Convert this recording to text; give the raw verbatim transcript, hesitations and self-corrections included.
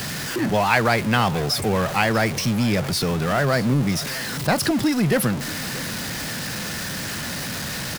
well, I write novels, or I write T V episodes, or I write movies. That's completely different.